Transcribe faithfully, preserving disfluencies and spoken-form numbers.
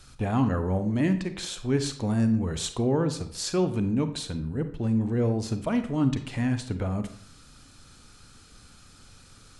Down a romantic Swiss glen where scores of sylvan nooks and rippling rills invite one to cast about,